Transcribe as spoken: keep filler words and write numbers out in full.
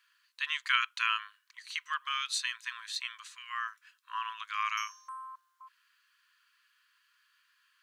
Then you've got um, your keyboard modes, same thing we've seen before, mono, legato.